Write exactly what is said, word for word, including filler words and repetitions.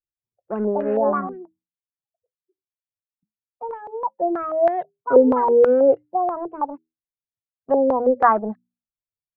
วันนี้เรื่องรู้ไหมรู้ไหมรู้ไหมเรื่องนั้นกลายเป็นเรื่องนั้นกลายเป็น